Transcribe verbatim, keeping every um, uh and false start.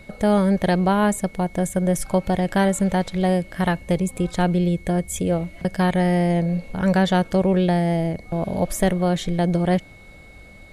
întreba, să poată să descopere care sunt acele caracteristici, abilități pe care angajatorul le observă și le dorește.